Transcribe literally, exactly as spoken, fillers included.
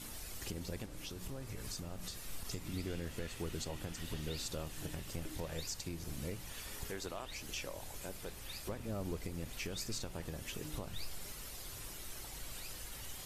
games I can actually play here. It's not taking me to an interface where there's all kinds of Windows stuff that I can't play. It's teasing me. There's an option to show all of that, but right now I'm looking at just the stuff I can actually play.